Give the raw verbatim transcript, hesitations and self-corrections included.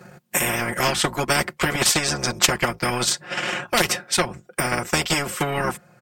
And also go back previous seasons and check out those. All right, so uh, thank you for